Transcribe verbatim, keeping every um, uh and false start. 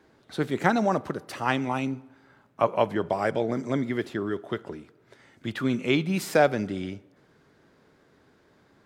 So if you kind of want to put a timeline of, of your Bible, let, let me give it to you real quickly. Between A D seventy